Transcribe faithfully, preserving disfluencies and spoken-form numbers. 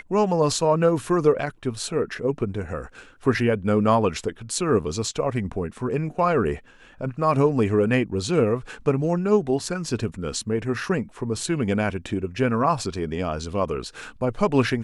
Romola saw no further active search open to her, for she had no knowledge that could serve as a starting point for inquiry, and not only her innate reserve, but a more noble sensitiveness made her shrink from assuming an attitude of generosity in the eyes of others by publishing